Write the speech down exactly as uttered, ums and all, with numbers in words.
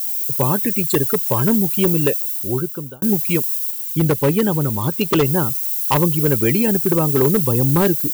பாட்டு டீச்சருக்கு பணம் முக்கியம் இல்ல, ஒழுக்கம் தான் முக்கியம். இந்த பையன் அவனை மாத்திக்கலைன்னா அவங்க இவனை வெளியே அனுப்பிடுவாங்களோன்னு பயமா இருக்கு.